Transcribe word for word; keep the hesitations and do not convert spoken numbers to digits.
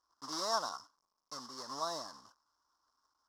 Indiana, Indian land.